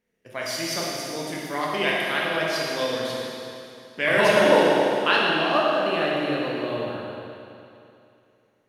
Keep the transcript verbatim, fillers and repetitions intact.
If I see something that's a little too frothy, I kinda like some lowers. Bears are Oh, I love the idea of a lower.